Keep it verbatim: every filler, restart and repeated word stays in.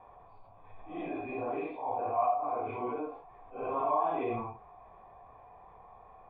Dies ist sicherlich auch der Tatsache geschuldet, dass man nur ein Leben